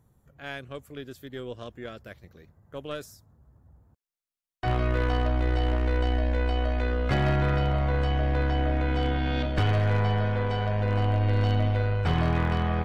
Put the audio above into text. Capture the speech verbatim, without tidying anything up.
and hopefully this video will help you out technically. God bless.